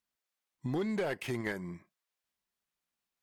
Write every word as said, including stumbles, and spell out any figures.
Munderkingen